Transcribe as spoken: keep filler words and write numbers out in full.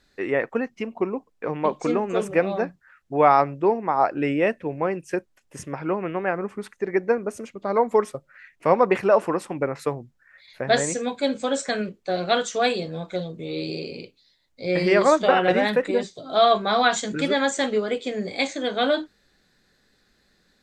يعني كل التيم كله هم التيم كلهم ناس كله جامده، اه. وعندهم عقليات ومايند سيت تسمح لهم انهم يعملوا فلوس كتير جدا، بس مش متاح لهم فرصه. فهم بيخلقوا فرصهم بنفسهم. بس فاهماني؟ ممكن الفرص كانت غلط شوية، ان هو كانوا بي هي غلط يسطوا بقى، ما على دي بنك، الفكره. يسطوا اه. ما هو عشان كده بالظبط. مثلا بيوريك ان اخر غلط